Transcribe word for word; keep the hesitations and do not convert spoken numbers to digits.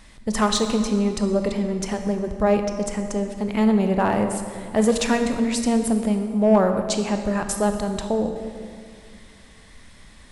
Natasha continued to look at him intently with bright, attentive, and animated eyes, as if trying to understand something more which he had perhaps left untold.